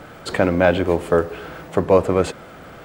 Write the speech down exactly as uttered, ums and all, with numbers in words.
It's kind of magical for, for both of us.